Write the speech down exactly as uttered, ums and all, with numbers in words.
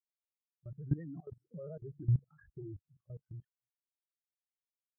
Was wir denn aus eurer Sicht mit Achtung zu